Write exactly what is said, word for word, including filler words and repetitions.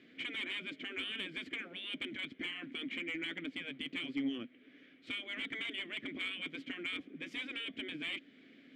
that has this turned on is this going to roll up into its power function. You're not going to see the details you want. So we recommend you recompile with this turned off. This is an optimization.